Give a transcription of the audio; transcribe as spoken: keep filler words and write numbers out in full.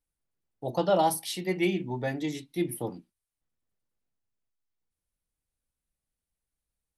O kadar az kişi de değil. Bu bence ciddi bir sorun.